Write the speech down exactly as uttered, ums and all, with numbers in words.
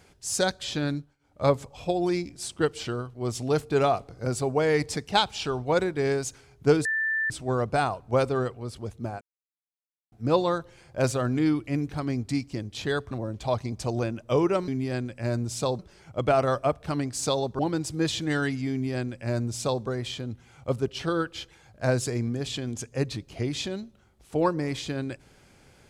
section of Holy Scripture was lifted up as a way to capture what it is those were about, whether it was with Matt Miller as our new incoming deacon chairman, and talking to Lynn Odom Union and the cel- about our upcoming celebration, Women's Missionary Union, and the celebration of the church as a missions education, formation.